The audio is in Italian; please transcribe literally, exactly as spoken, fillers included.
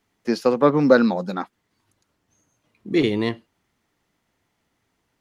è stato proprio un bel Modena. Bene.